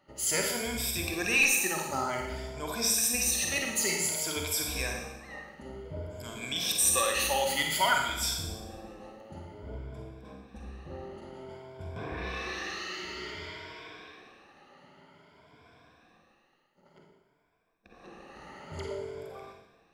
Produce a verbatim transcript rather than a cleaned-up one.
Sehr vernünftig. Überleg es dir nochmal. Noch ist es nicht zu spät, um zur Insel zurückzukehren. Na, nichts da. Ich fahre auf jeden Fall mit.